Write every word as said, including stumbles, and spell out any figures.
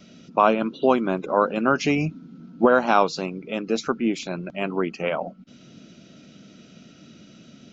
by employment are energy, warehousing and distribution, and retail.